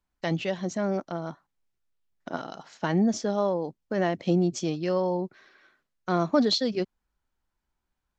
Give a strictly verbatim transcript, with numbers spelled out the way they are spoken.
感觉好像呃呃烦的时候会来陪你解忧，嗯、或者是有